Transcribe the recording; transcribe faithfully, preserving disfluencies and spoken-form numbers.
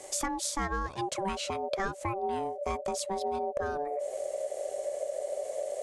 Some subtle intuition Telford knew that this was Min Palmer.